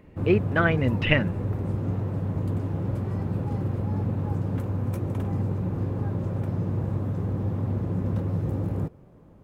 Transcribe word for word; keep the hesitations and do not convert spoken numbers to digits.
eight, nine, and ten.